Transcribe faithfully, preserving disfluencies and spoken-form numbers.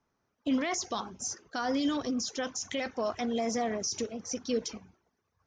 In response, Carlino instructs Klepper and Lazarus to execute him.